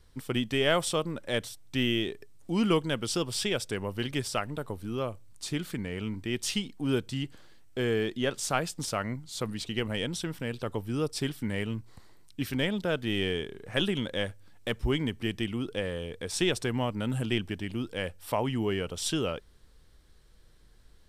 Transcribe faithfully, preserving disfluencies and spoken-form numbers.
Fordi det er jo sådan, at det udelukkende er baseret på seerstemmer, hvilke sange, der går videre til finalen. Det er ti ud af de øh, i alt seksten sange, som vi skal igennem her i anden semifinale, der går videre til finalen. I finalen, der er det øh, halvdelen af, af pointene bliver delt ud af, af seerstemmer, og den anden halvdel bliver delt ud af fagjuryer, der sidder